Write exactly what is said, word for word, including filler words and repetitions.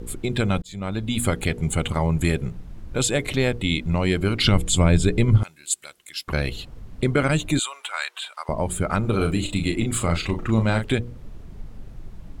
auf internationale Lieferketten vertrauen werden. Das erklärt die neue Wirtschaftsweise im Handelsblattgespräch. Im Bereich Gesundheit, aber auch für andere wichtige Infrastrukturmärkte